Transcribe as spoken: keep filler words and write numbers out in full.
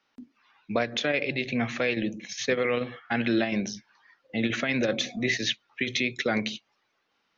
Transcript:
But try editing a file with several hundred lines, and you'll find that this is pretty clunky.